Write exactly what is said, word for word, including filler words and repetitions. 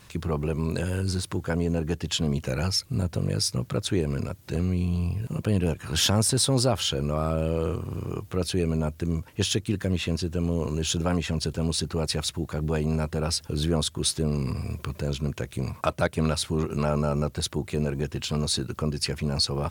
taki problem ze spółkami energetycznymi teraz. Natomiast no, pracujemy nad tym i no, panie redaktor, szanse są zawsze, no a pracujemy nad tym. Jeszcze kilka miesięcy temu, jeszcze dwa miesiące temu sytuacja w spółkach była inna. Teraz w związku z tym potężnym takim atakiem na, na, na, na te spółki energetyczne, no, kondycja finansowa